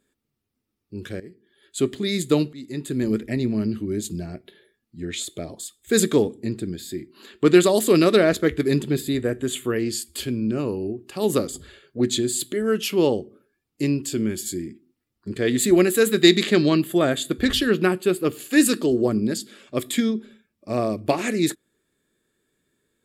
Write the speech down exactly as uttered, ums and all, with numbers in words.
Okay? So please don't be intimate with anyone who is not your spouse. Physical intimacy. But there's also another aspect of intimacy that this phrase to know tells us, which is spiritual intimacy. Okay, you see, when it says that they became one flesh, the picture is not just of physical oneness, of two uh, bodies